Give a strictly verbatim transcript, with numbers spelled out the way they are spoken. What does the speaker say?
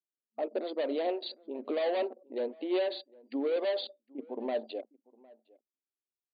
Altres variants inclouen llenties, jueves i formatge.